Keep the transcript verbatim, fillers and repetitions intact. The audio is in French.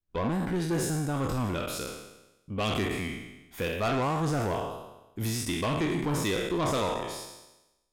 Pas mal plus de scènes dans votre enveloppe, ça. BanqueQ. Faites valoir vos avoirs. Visitez banque q point c a pour en savoir plus.